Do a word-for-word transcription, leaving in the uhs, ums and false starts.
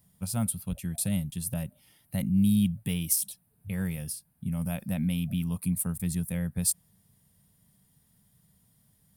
of sense with what you were saying, just that that need-based areas, you know, that, that may be looking for a physiotherapist